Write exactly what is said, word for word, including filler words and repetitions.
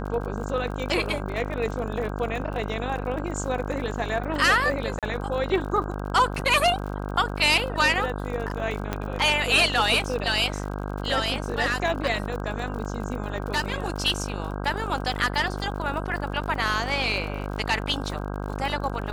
pues eso solo aquí en Colombia, que le ponen relleno de arroz y suerte si le sale arroz ah, y le sale pollo. Ok, ok, bueno. Ay, no, no, eh, eh, lo es, lo es. Lo es, bueno, cambian, ¿no? Cambia muchísimo la comida. Cambia muchísimo, cambia un montón. Acá nosotros comemos, por ejemplo, empanada de, de carpincho. Ustedes lo, lo